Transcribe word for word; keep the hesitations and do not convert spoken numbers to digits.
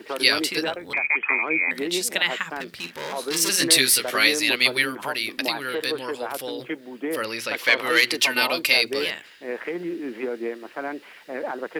Yeah, to that one. It's just going to happen, people. This isn't too surprising. I mean, we were pretty, I think we were a bit more hopeful for at least like February to turn out okay, but... Yeah.